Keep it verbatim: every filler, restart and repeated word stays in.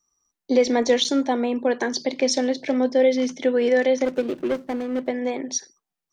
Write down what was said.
Les majors són també importants perquè són les promotores i distribuïdores de pel·lícules també independents.